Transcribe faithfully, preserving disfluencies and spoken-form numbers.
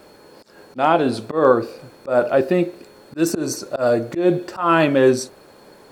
not his birth, but I think this is a good time as